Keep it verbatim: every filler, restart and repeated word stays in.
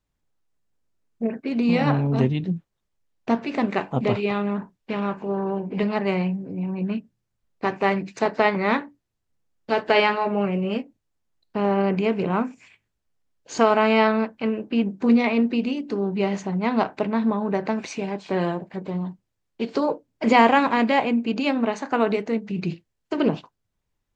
Berarti dia, Mm, eh, jadi itu tapi kan Kak, dari apa? yang yang aku dengar ya, yang, yang ini kata katanya, kata yang ngomong ini, eh, dia bilang seorang yang N P, punya N P D itu biasanya nggak pernah mau datang ke psikiater katanya. Itu jarang ada N P D yang merasa kalau dia tuh N P D. Itu benar.